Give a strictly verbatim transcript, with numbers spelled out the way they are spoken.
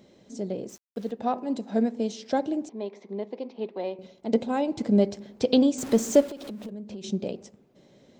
delays, with the Department of Home Affairs struggling to make significant headway and declining to commit to any specific implementation date.